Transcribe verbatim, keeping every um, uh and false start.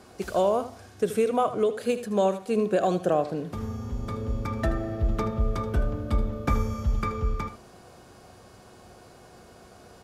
A der Firma Lockheed Martin beantragen.